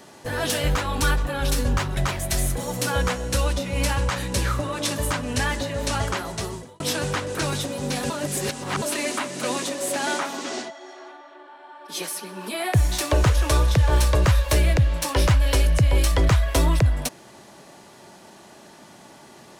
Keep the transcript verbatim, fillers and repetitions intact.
Живем однажды, но вместо слов многоточия не хочется ночевать. Клал бы лучше ты прочь меня, мой телефон среди прочих сам. Если не о чем больше молчать, время больше не летит. Нужно